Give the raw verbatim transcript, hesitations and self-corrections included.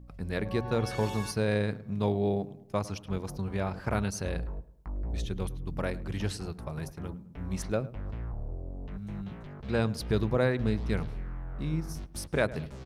енергията, разхождам се много, това също ме възстановява, храня се, мисля, че доста добре, грижа се за това, наистина мисля, гледам да спя добре и медитирам. И с приятели.